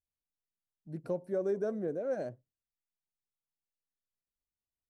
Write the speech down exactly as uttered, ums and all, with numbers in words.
Bir kopyalayı denmiyor değil mi?